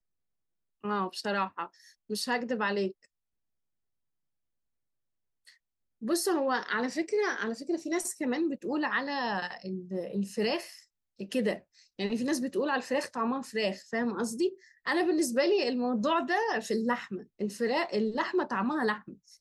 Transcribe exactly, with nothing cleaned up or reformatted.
اه بصراحة مش هكدب عليك. بص هو على فكرة، على فكرة في ناس كمان بتقول على ال- الفراخ كده، يعني في ناس بتقول على الفراخ طعمها فراخ، فاهم قصدي؟ انا بالنسبة لي الموضوع ده في اللحمة، الفراخ اللحمة طعمها لحمة.